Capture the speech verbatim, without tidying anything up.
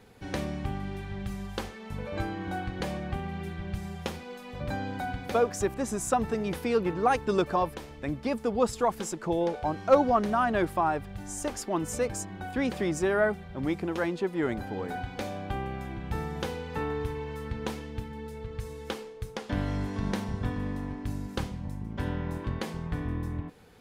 Folks, if this is something you feel you'd like the look of, then give the Worcester office a call on oh one nine oh five, six one six, three three zero and we can arrange a viewing for you.